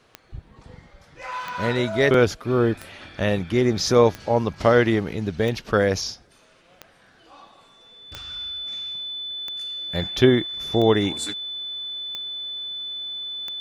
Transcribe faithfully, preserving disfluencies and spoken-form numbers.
And he gets first group and get himself on the podium in the bench press. And two forty